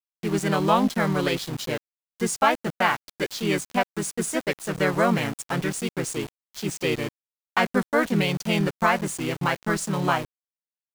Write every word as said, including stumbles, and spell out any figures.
he was in a long-term relationship. Despite the fact that she has kept the specifics of their romance under secrecy, she stated, "I prefer to maintain the privacy of my personal life."